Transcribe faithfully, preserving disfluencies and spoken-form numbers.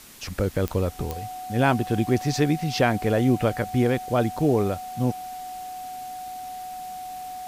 supercalcolatori. Nell'ambito di questi servizi c'è anche l'aiuto a capire quali call non